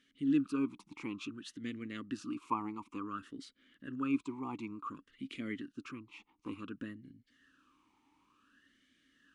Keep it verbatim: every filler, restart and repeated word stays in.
He limped over to the trench in which the men were now busily firing off their rifles, and waved a riding crop he carried at the trench they had abandoned.